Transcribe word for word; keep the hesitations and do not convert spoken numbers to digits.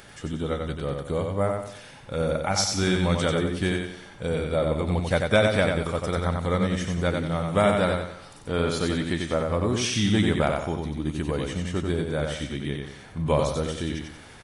شده دارن به دادگاه و اصل ماجرایی که در واقع مکدر کرده خاطر همکاران ایشون در ایران و در سایر کشورها رو شیوه برخوردی بوده که با ایشون شده در شیوه بازداشت